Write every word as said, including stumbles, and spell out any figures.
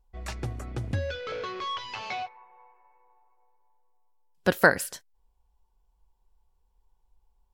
But first,